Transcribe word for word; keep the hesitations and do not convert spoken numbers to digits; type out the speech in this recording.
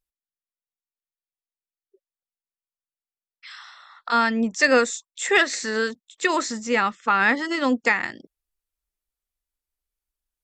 啊，你这个是确实就是这样，反而是那种感